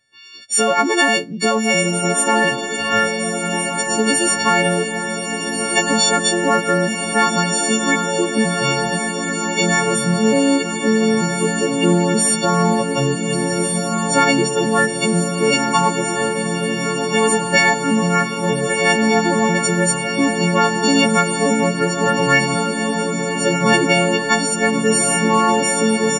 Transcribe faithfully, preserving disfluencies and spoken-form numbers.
So I'm going to go ahead and get started. So this is titled, A Construction Worker Got My Secret Superhero, and I was really pleased with the new install opening. So I used to work in this big office. There was a bathroom on my floor, and I never wanted to risk creepy while me and my coworkers were around. So one day, I discovered this small, seamless